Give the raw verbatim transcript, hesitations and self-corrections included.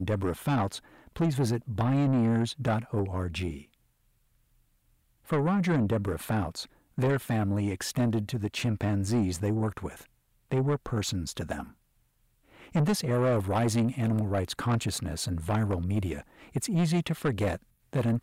Deborah Fouts, please visit bioneers dot org. For Roger and Deborah Fouts, their family extended to the chimpanzees they worked with. They were persons to them. In this era of rising animal rights consciousness and viral media, it's easy to forget that until